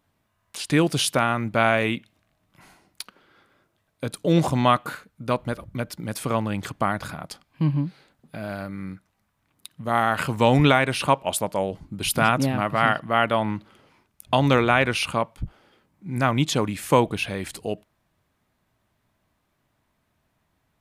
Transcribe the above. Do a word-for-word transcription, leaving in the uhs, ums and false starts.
stil te staan bij het ongemak dat met, met, met verandering gepaard gaat. Mm-hmm. Um, waar gewoon leiderschap, als dat al bestaat, ja, maar waar, waar dan ander leiderschap nou niet zo die focus heeft op